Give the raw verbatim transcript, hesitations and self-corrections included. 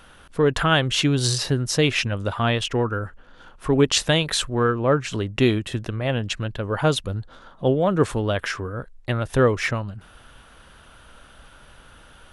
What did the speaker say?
For a time she was a sensation of the highest order, for which thanks were largely due to the management of her husband, a wonderful lecturer and a thorough showman.